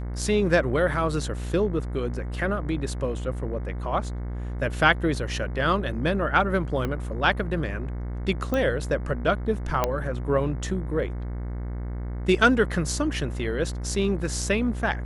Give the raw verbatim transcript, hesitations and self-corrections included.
seeing that warehouses are filled with goods that cannot be disposed of for what they cost, that factories are shut down and men are out of employment for lack of demand, declares that productive power has grown too great. The underconsumption theorist, seeing the same fact,